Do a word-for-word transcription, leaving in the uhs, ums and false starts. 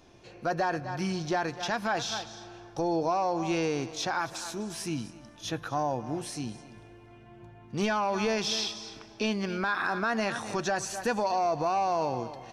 و در دیگر کفش غوغای چه افسوسی چه کابوسی. نیایش این مأمن خجسته و آباد،